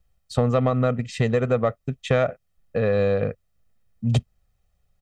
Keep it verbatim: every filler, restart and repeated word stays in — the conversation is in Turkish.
Son zamanlardaki şeylere de baktıkça e,